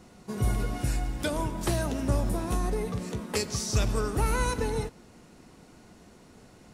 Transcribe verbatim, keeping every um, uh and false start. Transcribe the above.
Don't tell nobody, it's a